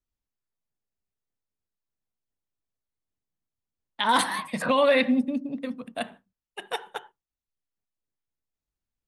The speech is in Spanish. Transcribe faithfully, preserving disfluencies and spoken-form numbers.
Ah, qué joven.